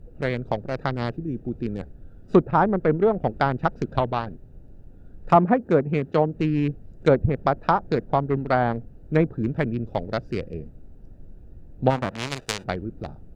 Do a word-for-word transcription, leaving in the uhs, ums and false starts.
แพลนของประธานาธิบดีปูตินเนี่ยสุดท้ายมันเป็นเรื่องของการชักศึกเข้าบ้านทำให้เกิดเหตุโจมตีเกิดเหตุปะทะเกิดความรุนแรงในผืนแผ่นดินของรัสเซียเองมองแบบนี้มันเกินไปหรือเปล่า